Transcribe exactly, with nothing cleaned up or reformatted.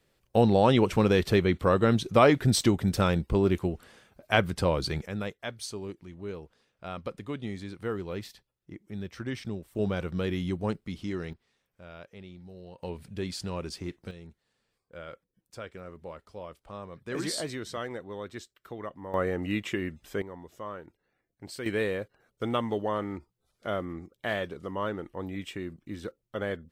online, you watch one of their T V programs, they can still contain political advertising, and they absolutely will. Uh, but the good news is, at very least, in the traditional format of media, you won't be hearing uh, any more of Dee Snider's hit being uh, taken over by Clive Palmer. There as, is... you, as you were saying that, Will, I just called up my um, YouTube thing on my phone and see there the number one um, ad at the moment on YouTube is an ad